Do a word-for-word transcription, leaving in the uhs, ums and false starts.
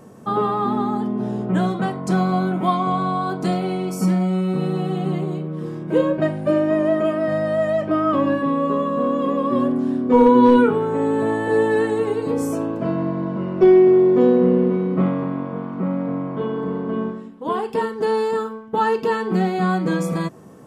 No matter what they say, you may hear in my heart always. Why can't they, why can't they understand?